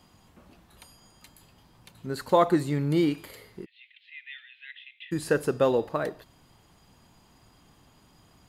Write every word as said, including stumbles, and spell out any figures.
And this clock is unique. As you can see, there is actually two sets of bellow pipes.